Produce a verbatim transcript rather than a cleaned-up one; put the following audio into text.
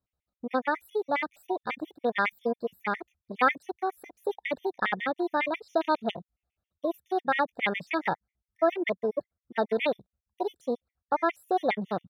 नवासी लाख से अधिक निवासियों के साथ राज्य का सबसे अधिक आबादी वाला शहर है। इसके बाद क्रमशः कोयम्बटूर, मदुरई, त्रिची और सेलम है।